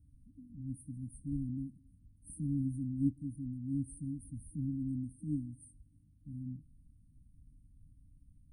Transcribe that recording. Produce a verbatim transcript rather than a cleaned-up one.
most of us here are not singers and leapers in the race, so singing in the fields. Um,